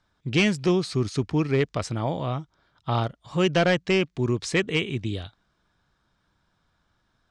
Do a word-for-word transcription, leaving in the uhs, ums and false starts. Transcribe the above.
Gas ᱫᱚ ᱥᱩᱨᱥᱩᱯᱩᱨ ᱨᱮ ᱯᱟᱥᱱᱟᱣᱚᱜᱼᱟ ᱟᱨ ᱦᱚᱭ ᱫᱟᱨᱟᱭᱛᱮ ᱯᱩᱨᱩᱵ ᱥᱮᱫ ᱮ ᱤᱫᱤᱭᱟ ᱾